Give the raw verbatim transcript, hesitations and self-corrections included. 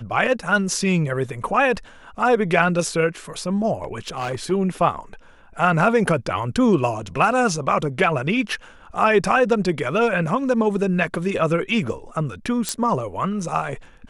By it, and seeing everything quiet, I began to search for some more, which I soon found, and having cut down two large bladders, about a gallon each, I tied them together and hung them over the neck of the other eagle, and the two smaller ones I